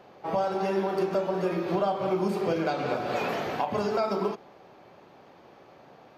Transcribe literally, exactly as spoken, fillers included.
apa jadi menciptakan jadi pura penulis bagi anda. Apa kita untuk